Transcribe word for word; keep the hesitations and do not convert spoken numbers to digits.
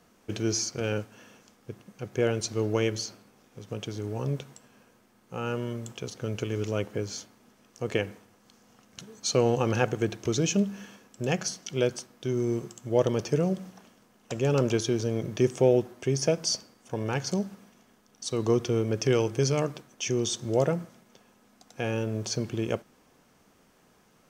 with this uh, with appearance of the waves as much as you want. I'm just going to leave it like this. Okay, so I'm happy with the position. Next, let's do water material. Again, I'm just using default presets from Maxwell. So go to Material Wizard, choose water, and simply up